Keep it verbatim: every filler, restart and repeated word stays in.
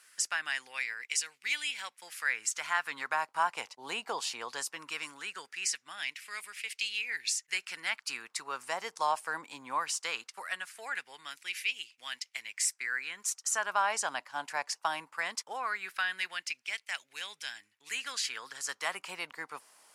by my lawyer is a really helpful phrase to have in your back pocket. Legal Shield has been giving legal peace of mind for over fifty years. They connect you to a vetted law firm in your state for an affordable monthly fee. Want an experienced set of eyes on a contract's fine print? Or you finally want to get that will done? Legal Shield has a dedicated group of